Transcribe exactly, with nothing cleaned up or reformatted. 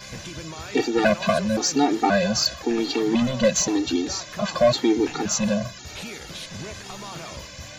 If their partner was not biased, whom we can really get synergies, of course we would consider.